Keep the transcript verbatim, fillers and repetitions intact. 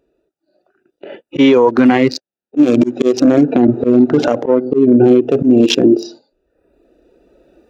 He organized an educational campaign to support the United Nations.